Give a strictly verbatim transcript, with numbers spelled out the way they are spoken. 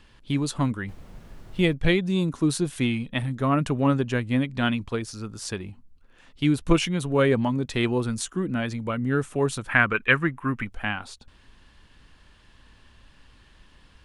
He was hungry. He had paid the inclusive fee and had gone into one of the gigantic dining places of the city. He was pushing his way among the tables and scrutinizing by mere force of habit every group he passed.